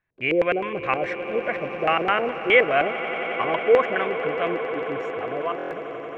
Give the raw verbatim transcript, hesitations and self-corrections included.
केवलं हास्फुटशब्दानाम् एव आपोषणं कृतम् इति समवादः